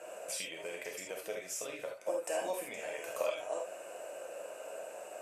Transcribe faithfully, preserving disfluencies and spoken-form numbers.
تشيل ذلك في دفتره الصغيرة. وفي النهاية قال: